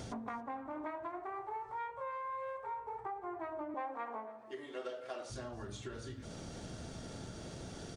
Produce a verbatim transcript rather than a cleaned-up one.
You know that kind of sound where it's stressy?